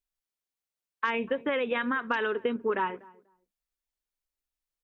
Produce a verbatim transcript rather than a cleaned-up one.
A esto se le llama valor temporal.